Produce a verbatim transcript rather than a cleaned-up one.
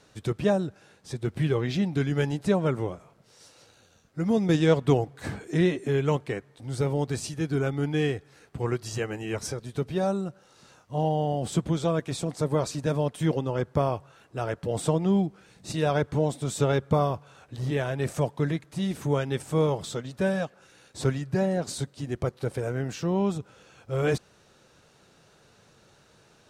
utopial, c'est depuis l'origine de l'humanité, on va le voir. Le monde meilleur donc, et l'enquête. Nous avons décidé de la mener pour le dixième anniversaire d'Utopial, en se posant la question de savoir si d'aventure on n'aurait pas la réponse en nous, si la réponse ne serait pas liée à un effort collectif ou à un effort solitaire, solidaire, ce qui n'est pas tout à fait la même chose. Euh,